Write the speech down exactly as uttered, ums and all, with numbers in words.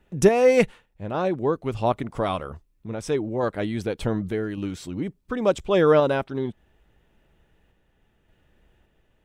day, and I work with Hawk and Crowder. When I say work, I use that term very loosely. We pretty much play around afternoons.